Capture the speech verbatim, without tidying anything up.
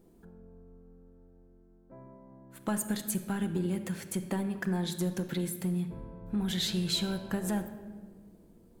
В паспорте пара билетов, «Титаник» нас ждет у пристани. Можешь еще оказаться.